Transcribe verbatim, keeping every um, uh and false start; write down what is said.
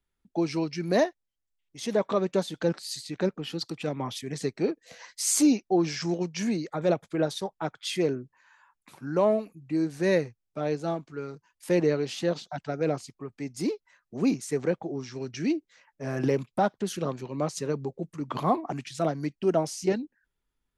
qu'aujourd'hui, mais je suis d'accord avec toi sur quelque, sur quelque chose que tu as mentionné, c'est que si aujourd'hui, avec la population actuelle, l'on devait, par exemple, faire des recherches à travers l'encyclopédie, oui, c'est vrai qu'aujourd'hui, euh, l'impact sur l'environnement serait beaucoup plus grand en utilisant la méthode ancienne